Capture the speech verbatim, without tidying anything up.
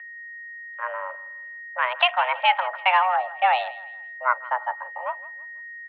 あの、まあ、結構ね、生徒も癖が多い、強い、まあ、クラスだったんですよね。